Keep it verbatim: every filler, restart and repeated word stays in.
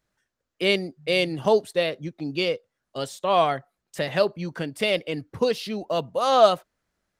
in in hopes that you can get a star to help you contend and push you above